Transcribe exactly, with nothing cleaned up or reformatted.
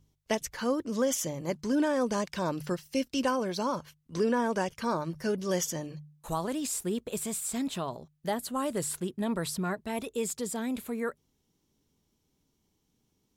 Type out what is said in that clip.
That's code LISTEN at Blue Nile dot com for fifty dollars off. Blue Nile dot com, code LISTEN. Quality sleep is essential. That's why the Sleep Number Smart Bed is designed for your